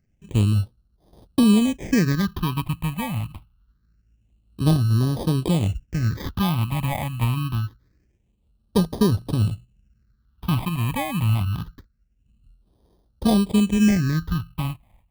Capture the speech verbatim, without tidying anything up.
Tommy. Ingen är trevlig att kriget är på väg. Värnarna soldater skadade av bomber och skjutare. Kanske går det ändå hemåt. Tanken på många tappar